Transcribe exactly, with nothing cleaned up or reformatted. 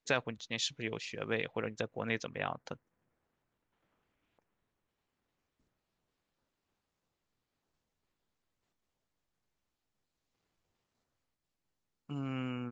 在乎你之前是不是有学位，或者你在国内怎么样的。嗯。